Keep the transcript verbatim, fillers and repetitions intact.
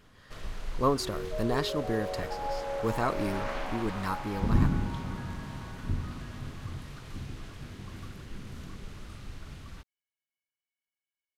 Lone Star, the National Beer of Texas. Without you, we would not be able to have it.